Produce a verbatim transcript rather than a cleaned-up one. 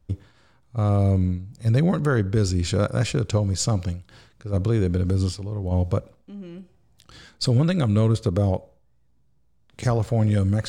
Um, and they weren't very busy. That should have told me something, because I believe they've been in business a little while. But mm-hmm. So one thing I've noticed about California, Mexico,